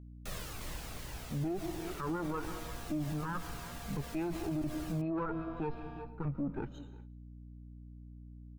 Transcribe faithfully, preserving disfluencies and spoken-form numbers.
This, however, is not the case with newer chess computers.